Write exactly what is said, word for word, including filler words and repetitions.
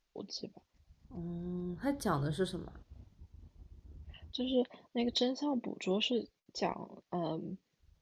五集吧。嗯，它讲的是什么？就是那个真相捕捉是讲，嗯，